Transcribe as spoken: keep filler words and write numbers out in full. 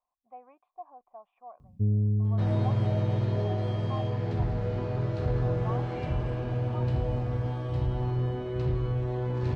They reached the hotel shortly and were